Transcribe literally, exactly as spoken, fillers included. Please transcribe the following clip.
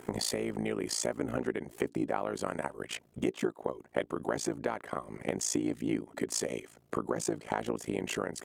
Save nearly seven hundred fifty dollars on average. Get your quote at Progressive dot com and see if you could save. Progressive Casualty Insurance